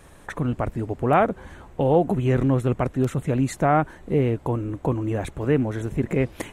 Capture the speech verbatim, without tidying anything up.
con el Partido Popular o gobiernos del Partido Socialista eh, con, con Unidas Podemos. Es decir, que